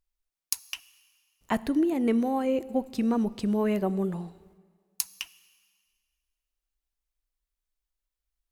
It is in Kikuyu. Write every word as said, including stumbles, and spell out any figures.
Atumia nĩ moĩ gũkima mũkimo wega mũno.